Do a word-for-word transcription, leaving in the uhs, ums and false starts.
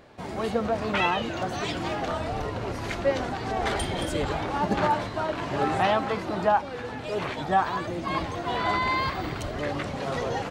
Pwede ba ingan? Kaya flex ko dyan. Dyan ang flex mo.